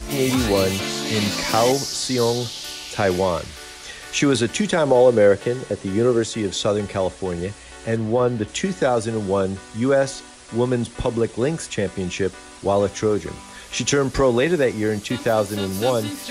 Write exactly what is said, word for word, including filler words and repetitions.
eighty-one in Kaohsiung, Taiwan. She was a two-time All-American at the University of Southern California and won the two thousand one U S Women's Public Links Championship while a Trojan. She turned pro later that year in two thousand one